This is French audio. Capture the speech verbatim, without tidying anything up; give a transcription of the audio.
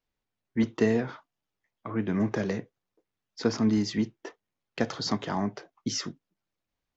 huit TER rue de Montalet, soixante-dix-huit, quatre cent quarante, Issou